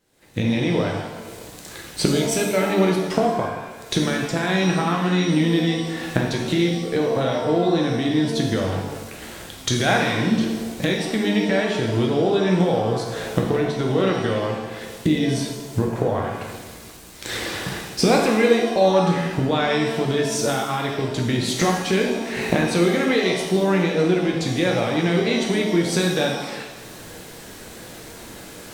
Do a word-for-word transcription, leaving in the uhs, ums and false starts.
in any way. So we accept only what is proper to maintain harmony and unity and to keep uh, all in obedience to God. To that end, excommunication, with all it involves, according to the Word of God, is required. So that's a really odd way for this uh, article to be structured, and so we're going to be exploring it a little bit together. You know, each week we've said that